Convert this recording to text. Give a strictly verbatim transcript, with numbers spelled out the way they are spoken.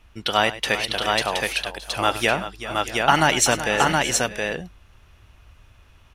drei Töchter, drei Töchter getauft. Maria, Maria, Anna Isabel, Anna Isabel,